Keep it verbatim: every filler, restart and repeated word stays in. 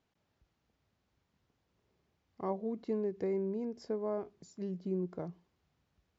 агутин и тойминцева льдинка